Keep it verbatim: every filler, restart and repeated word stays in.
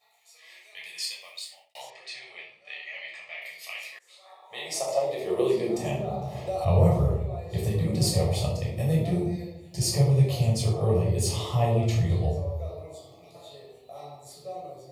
Maybe they step on a small bump or two and they have you come back in five years. Maybe sometimes if you're really good at ten. However, if they do discover something, and they do discover the cancer early, it's highly treatable.